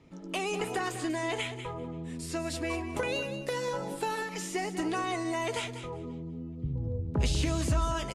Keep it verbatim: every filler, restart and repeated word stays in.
Ain't it fast tonight? So watch me bring the fire, set the night light. Shoes on,